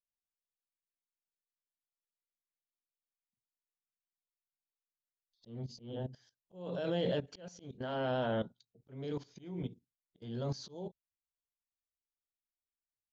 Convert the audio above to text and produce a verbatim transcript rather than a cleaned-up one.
Sim, sim, é. Pô, é, le- é porque assim, na, o primeiro filme, ele lançou